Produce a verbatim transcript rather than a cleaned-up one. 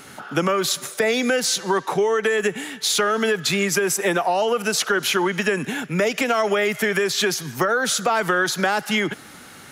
The most famous recorded sermon of Jesus in all of the scripture. We've been making our way through this just verse by verse. Matthew